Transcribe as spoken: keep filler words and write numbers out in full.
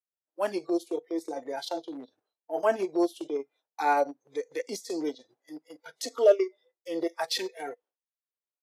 when he goes to a place like the Ashanti region, or when he goes to the um, the, the eastern region, in, in particularly in the Achin area,